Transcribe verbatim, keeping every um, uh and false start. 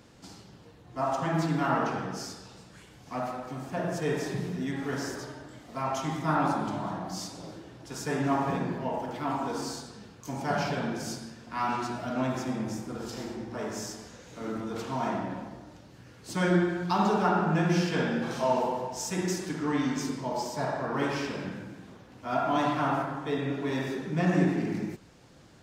about twenty marriages. I've confected the Eucharist about two thousand times, to say nothing of the countless confessions and anointings that have taken place over the time. So, under that notion of six degrees of separation, uh, I have been with many of you